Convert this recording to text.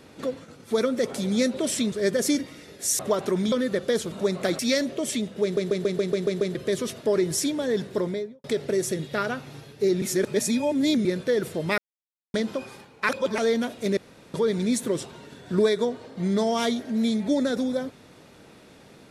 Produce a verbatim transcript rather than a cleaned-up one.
fueron de quinientos cinco, es decir, cuatro millones de pesos, ciento cincuenta pesos por encima del promedio que presentara el recibo ambiente del FOMAC. A la cadena en el Consejo de Ministros. Luego no hay ninguna duda